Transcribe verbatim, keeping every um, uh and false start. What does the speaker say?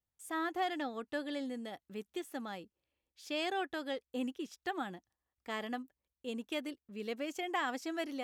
സാധാരണ ഓട്ടോകളിൽ നിന്ന് വ്യത്യസ്തമായി, ഷെയർ ഓട്ടോകൾ എനിക്ക് ഇഷ്ടമാണ്, കാരണം എനിക്ക് അതിൽ വിലപേശേണ്ട ആവശ്യം വരില്ല.